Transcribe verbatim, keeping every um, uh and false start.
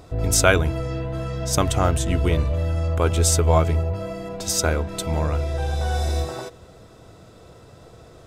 In sailing, sometimes you win by just surviving to sail tomorrow.